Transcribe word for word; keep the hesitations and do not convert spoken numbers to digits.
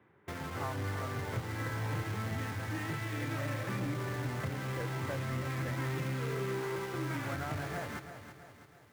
He went on ahead.